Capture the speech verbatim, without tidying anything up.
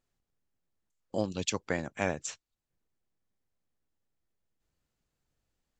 Onu da çok beğendim. Evet.